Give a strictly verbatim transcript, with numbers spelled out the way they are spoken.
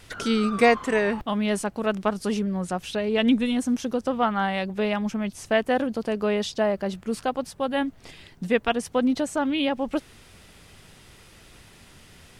getry. O, mi jest akurat bardzo zimno zawsze. Ja nigdy nie jestem przygotowana. Jakby ja muszę mieć sweter, do tego jeszcze jakaś bluzka pod spodem, dwie pary spodni czasami. Ja po prostu...